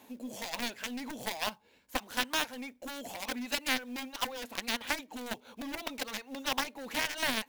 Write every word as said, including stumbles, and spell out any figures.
กูขอเถอะครั้งนี้กูขอสำคัญมากครั้งนี้กูขอกับพีเซนงานมึงเอาเอกสารงานให้กูมึงรู้มึงจะอะไรมึงเอาให้กูแค่นั้นแหละ